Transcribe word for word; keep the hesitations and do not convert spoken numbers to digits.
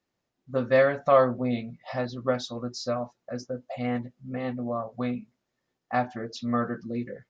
The Varathar wing has wrestled itself as the Pandmanduwa wing after its murdered leader.